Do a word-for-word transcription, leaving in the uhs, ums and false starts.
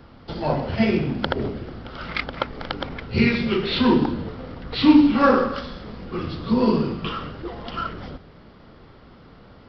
are painful. Here's the truth. Truth hurts, but it's good.